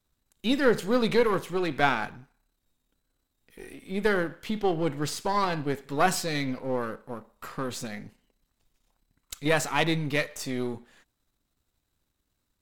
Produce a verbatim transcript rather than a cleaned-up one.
either it's really good or it's really bad. Either people would respond with blessing or, or cursing. Yes, I didn't get to